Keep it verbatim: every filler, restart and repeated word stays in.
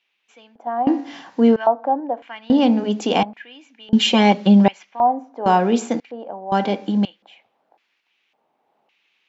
At the same time, we welcome the funny and witty entries being shared in response to our recently awarded image.